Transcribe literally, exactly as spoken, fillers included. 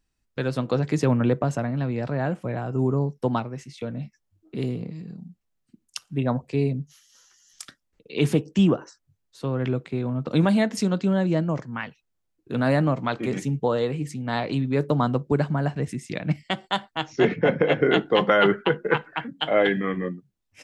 pero son cosas que si a uno le pasaran en la vida real, fuera duro tomar decisiones, eh, digamos que efectivas sobre lo que uno... to- Imagínate si uno tiene una vida normal, una vida normal que Ujú. sin poderes y sin nada, y vive tomando puras malas decisiones. Sí, total. Ay, no, no, no.